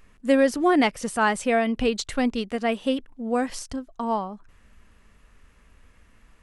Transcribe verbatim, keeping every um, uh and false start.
There is one exercise here on page twenty that I hate worst of all.